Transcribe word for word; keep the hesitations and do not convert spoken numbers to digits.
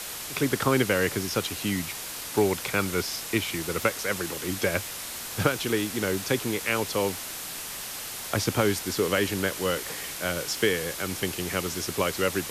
the kind of area, because it's such a huge, broad canvas issue that affects everybody, death, actually, you know, taking it out of, I suppose, the sort of Asian network uh, sphere and thinking, how does this apply to everybody?